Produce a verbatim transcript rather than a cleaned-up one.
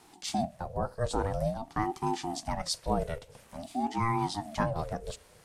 cheap, but workers on illegal plantations get exploited, and huge areas of jungle get destroyed.